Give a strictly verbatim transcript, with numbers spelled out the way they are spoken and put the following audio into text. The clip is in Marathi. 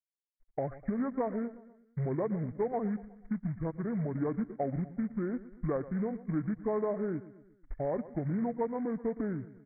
आश्चर्यच आहे, मला नव्हतं माहीत की तुझ्याकडे मर्यादित आवृत्तीचे प्लॅटिनम क्रेडिट कार्ड आहे. फार कमी लोकांना मिळतं ते.